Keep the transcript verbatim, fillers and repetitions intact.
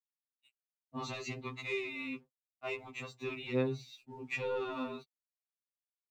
No sé, siento que hay muchas teorías, muchas